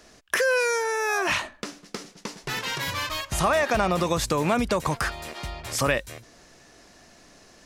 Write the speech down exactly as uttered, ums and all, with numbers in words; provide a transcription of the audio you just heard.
くー爽やかな喉越しと旨味とコク、それ